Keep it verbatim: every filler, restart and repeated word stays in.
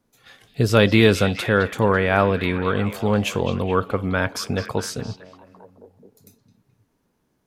His ideas on territoriality were influential in the work of Max Nicholson.